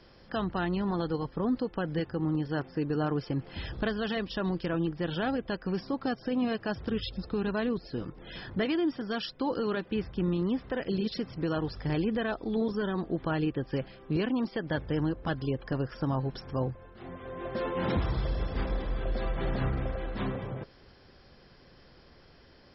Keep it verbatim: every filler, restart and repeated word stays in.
кампанію Маладога фронту па дэкамунізацыі Беларусі. Разважаем, чаму кіраўнік дзяржавы так высока ацэньвае кастрычніцкую рэвалюцыю. Даведаемся, за што еўрапейскі міністр лічыць беларускага лідара лузерам у палітыцы. Вернемся да тэмы падлеткавых самагубстваў.